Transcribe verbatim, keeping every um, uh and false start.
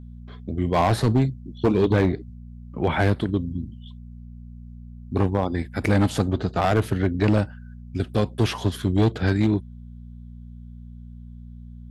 وبيبقى عصبي وخلقه ضيق وحياته بتبوظ. برافو عليك، هتلاقي نفسك بتتعارف الرجالة اللي بتقعد تشخص في بيوتها دي